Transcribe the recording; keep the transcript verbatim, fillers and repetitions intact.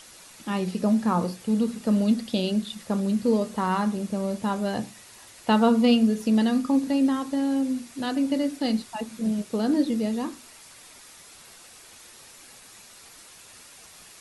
Aí fica um caos, tudo fica muito quente, fica muito lotado, então eu tava, tava vendo assim, mas não encontrei nada, nada interessante. Tá com planos de viajar?